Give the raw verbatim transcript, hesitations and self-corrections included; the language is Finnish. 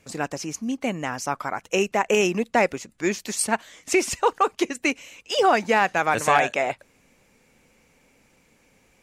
Sillä että siis miten nämä sakarat, ei tää, ei, nyt tää ei pysy pystyssä. Siis se on oikeasti ihan jäätävän sä... vaikea.